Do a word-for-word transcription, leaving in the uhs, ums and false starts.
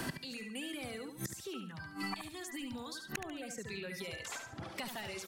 Λιμνή Ρέου, Σχήνο. Ένας δήμος, πολλές επιλογές. Καθαρές